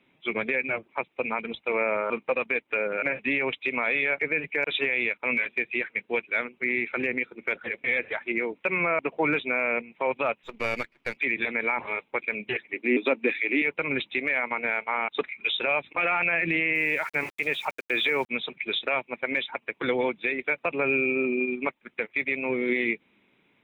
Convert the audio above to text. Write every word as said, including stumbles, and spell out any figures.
زملائنا خاصة على مستوى الطلبات نهدية واجتماعية كذلك تشريعية. قانون أساسي يحمي قوات الأمن ويخليهم يخدموا في الحياة يحيوا. تم دخول لجنة مفاوضات صب مكتب تنفيذي للأمن العام قوات الأمن الداخلي بوزارة الداخلية، وتم الاجتماع معنا مع سلطة الإشراف. قرأنا اللي احنا ما كناش حتى تجاوب من سلطة الإشراف، ما ثماش حتى كل وعود زائفة. فضل المكتب التنفيذي إنه